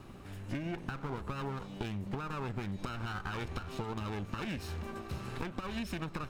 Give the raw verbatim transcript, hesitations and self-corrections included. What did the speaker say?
y ha colocado en clara desventaja a esta zona del país. El país y nuestras